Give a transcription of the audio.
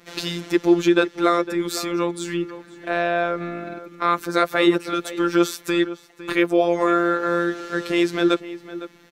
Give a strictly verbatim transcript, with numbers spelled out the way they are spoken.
puis t'es pas obligé de te planter aussi aujourd'hui. Euh, en faisant faillite, là, tu peux juste prévoir un, un, un quinze mille de